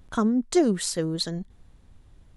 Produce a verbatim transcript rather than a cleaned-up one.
Come do, Susan."